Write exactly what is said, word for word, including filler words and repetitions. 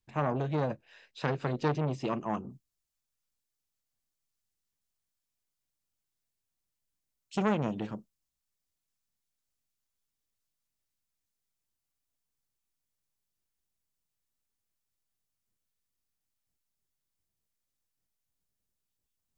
ถ้าเราเลือกที่จะใช้เฟอร์นิเจอร์ที่มีสีอ่อนๆคิดว่ายังไงดีครับ